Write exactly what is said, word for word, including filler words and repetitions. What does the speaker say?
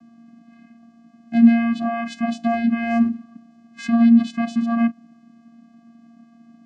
And there's our stress diagram showing the stresses on it.